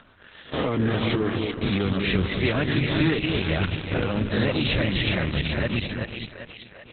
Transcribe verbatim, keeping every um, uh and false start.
I'm not sure you're sure. Yeah, I can see it here. Um, let me change the camera. Let me, let me, let me.